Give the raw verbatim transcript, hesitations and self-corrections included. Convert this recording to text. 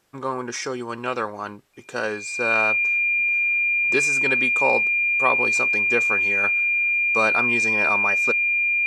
I'm going to show you another one because uh, this is going to be called probably something different here, but I'm using it on my flip.